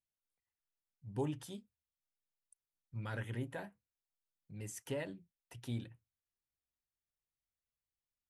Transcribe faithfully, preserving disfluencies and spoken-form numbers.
بولكي، مارغريتا، مسكال، تكيلا.